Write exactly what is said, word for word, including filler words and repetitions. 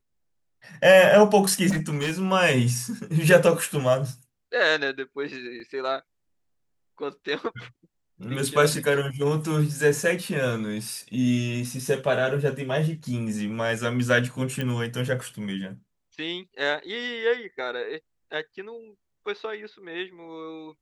É, é um pouco esquisito mesmo, mas já tô acostumado. É, né? Depois de, sei lá, quanto tempo? Meus vinte pais anos. ficaram juntos dezessete anos e se separaram já tem mais de quinze, mas a amizade continua, então já acostumei já. Sim, é. E, e aí, cara? É- Aqui não foi só isso mesmo.